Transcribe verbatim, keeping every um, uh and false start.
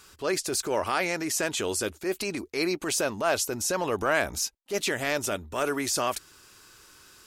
Place to score high-end essentials at fifty to eighty percent less than similar brands. Get your hands on buttery soft